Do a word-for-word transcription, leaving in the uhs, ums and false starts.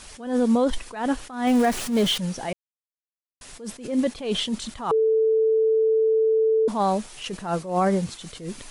One of the most gratifying recognitions I was the invitation to talk at Hall, Chicago Art Institute.